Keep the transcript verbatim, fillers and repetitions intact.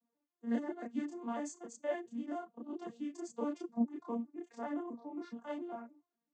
Er agierte meist als Bandleader und unterhielt das deutsche Publikum mit kleineren komischen Einlagen.